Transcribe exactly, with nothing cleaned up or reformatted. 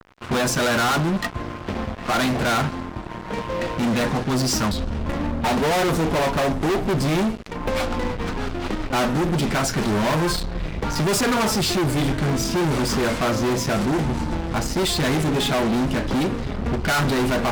foi acelerado para entrar em decomposição. Agora eu vou colocar um pouco de adubo de casca de ovos. Se você não assistiu o vídeo que eu ensino você a fazer esse adubo, assiste aí, vou deixar o link aqui, o card aí vai